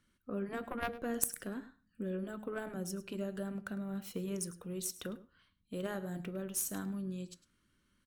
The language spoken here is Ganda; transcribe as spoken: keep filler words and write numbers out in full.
Olunaku lwa Paska lwe lunaku lw'amazuukira ga Mukama waffe Yezu Kristo era abantu balussaamu nnyo